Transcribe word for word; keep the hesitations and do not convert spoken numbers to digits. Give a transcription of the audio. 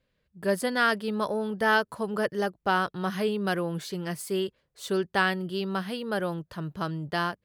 ꯘꯖꯅꯥꯒꯤ ꯃꯑꯣꯡꯗ ꯈꯣꯝꯒꯠꯂꯛꯄ ꯃꯍꯩ ꯃꯔꯣꯡꯁꯤꯡ ꯑꯁꯤ ꯁꯨꯜꯇꯥꯟꯒꯤ ꯃꯍꯩ ꯃꯔꯣꯡ ꯊꯝꯐꯝꯗ